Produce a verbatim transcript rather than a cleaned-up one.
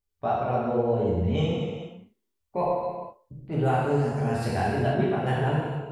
Pak Prabowo ini kok pidatonya keras sekali tapi padahal